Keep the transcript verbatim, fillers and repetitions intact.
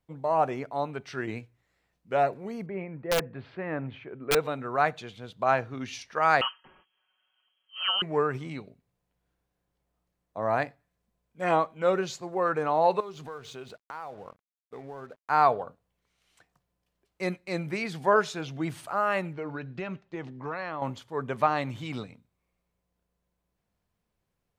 body on the tree, that we being dead to sin should live unto righteousness, by whose stripes we were healed. All right? Now, notice the word in all those verses, our. The word our. In, in these verses, we find the redemptive grounds for divine healing.